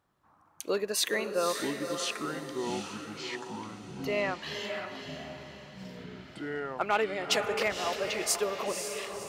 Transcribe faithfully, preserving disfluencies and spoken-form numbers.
Look at the screen though. Look at the screen though. Damn. Damn. I'm not even gonna check the camera, I'll bet you it's still recording.